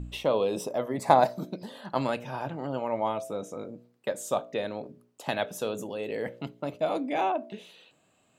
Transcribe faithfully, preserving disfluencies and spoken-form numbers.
show is every time. I'm like, oh, I don't really want to watch this. I get sucked in ten episodes later. I'm like, oh god.